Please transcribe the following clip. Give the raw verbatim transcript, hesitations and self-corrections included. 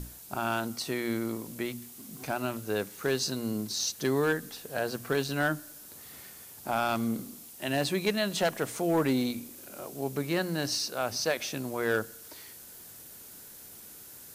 uh, to be kind of the prison steward as a prisoner. Um, and as we get into chapter forty, uh, we'll begin this uh, section where